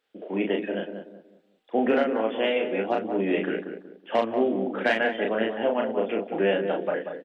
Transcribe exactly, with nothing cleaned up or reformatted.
고위 대표는 동결한 러시아의 외환 보유액을 전후 우크라이나 재건에 사용하는 것을 고려해야 한다고 말했습니다.